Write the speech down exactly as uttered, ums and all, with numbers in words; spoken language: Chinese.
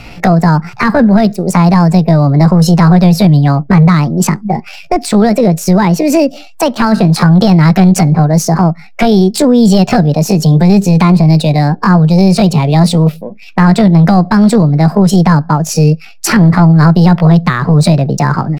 构造，它会不会阻塞到这个我们的呼吸道，会对睡眠有蛮大影响的。那除了这个之外，是不是在挑选床垫啊跟枕头的时候，可以注意一些特别的事情，不是只是单纯的觉得啊，我就是睡起来比较舒服，然后就能够帮助我们的呼吸道保持畅通，然后比较不会打呼，睡得比较好呢？